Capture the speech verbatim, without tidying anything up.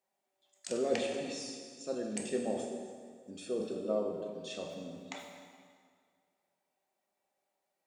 A large piece suddenly came off and filled the loud and sharp noise.